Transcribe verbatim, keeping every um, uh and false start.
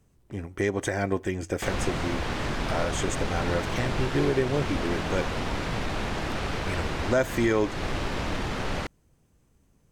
you know, be able to handle things defensively. Uh, it's just a matter of can he do it and will he do it? But, you know, left field,